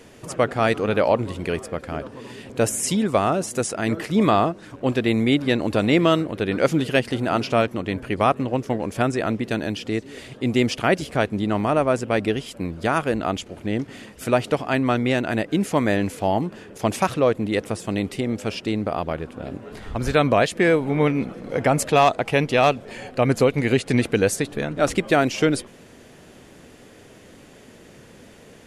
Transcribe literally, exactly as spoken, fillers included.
oder der ordentlichen Gerichtsbarkeit. Das Ziel war es, dass ein Klima unter den Medienunternehmern, unter den öffentlich-rechtlichen Anstalten und den privaten Rundfunk- und Fernsehanbietern entsteht, in dem Streitigkeiten, die normalerweise bei Gerichten Jahre in Anspruch nehmen, vielleicht doch einmal mehr in einer informellen Form von Fachleuten, die etwas von den Themen verstehen, bearbeitet werden. Haben Sie da ein Beispiel, wo man ganz klar erkennt, ja, damit sollten Gerichte nicht belästigt werden? Ja, es gibt ja ein schönes